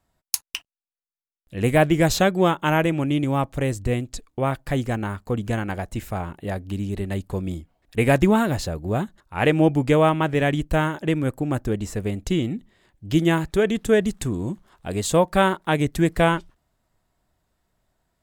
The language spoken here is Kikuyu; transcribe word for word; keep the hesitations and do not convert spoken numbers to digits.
Rigathi Gachagua arari munini wa president wa kaigana kuringana na gatiba ya ngiri igĩrĩ na ikũmi. Rigathi wa Gachagua ari mũmbunge wa Mathira rita rimwe kuma twenty seventeen nginya twenty twenty-two agicoka agituĩka